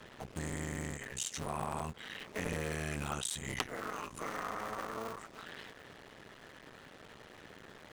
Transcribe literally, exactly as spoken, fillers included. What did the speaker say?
Be strong in a sea of